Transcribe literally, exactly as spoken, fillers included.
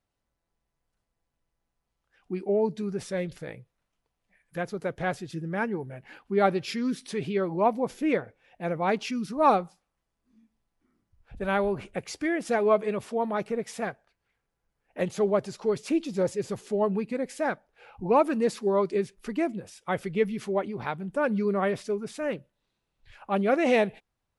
We all do the same thing. That's what that passage in the manual meant. We either choose to hear love or fear. And if I choose love, then I will experience that love in a form I can accept. And so what this course teaches us is a form we can accept. Love in this world is forgiveness. I forgive you for what you haven't done. You and I are still the same. On the other hand,